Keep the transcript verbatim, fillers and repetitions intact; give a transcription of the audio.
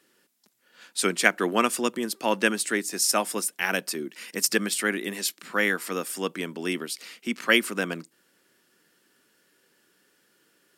So in chapter one of Philippians, Paul demonstrates his selfless attitude. It's demonstrated in his prayer for the Philippian believers. He prayed for them and